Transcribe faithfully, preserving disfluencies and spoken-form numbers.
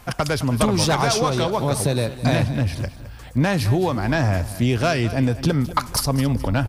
قداش من ضرب توجع شويه وسلام. ناج ناج هو معناها في غايه ان تلم اقصى ما يمكن